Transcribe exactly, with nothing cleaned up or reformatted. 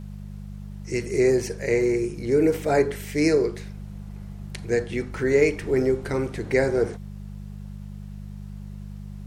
It is a unified field that you create when you come together.